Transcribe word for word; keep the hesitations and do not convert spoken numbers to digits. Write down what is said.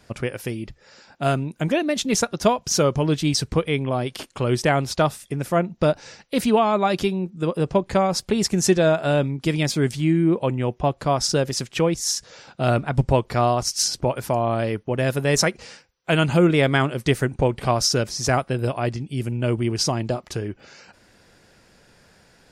Twitter feed. Um, I'm going to mention this at the top, so apologies for putting like close down stuff in the front. But if you are liking the, the podcast, please consider um, giving us a review on your podcast service of choice, um, Apple Podcasts, Spotify, whatever. There's like an unholy amount of different podcast services out there that I didn't even know we were signed up to.